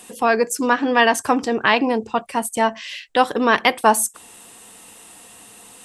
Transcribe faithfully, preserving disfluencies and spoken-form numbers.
Folge zu machen, weil das kommt im eigenen Podcast ja doch immer etwas